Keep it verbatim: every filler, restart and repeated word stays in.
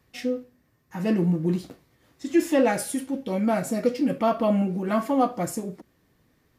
avec le Mugoli. Si tu fais l'astuce pour tomber enceinte, que tu ne parles pas Mougou, l'enfant va passer au...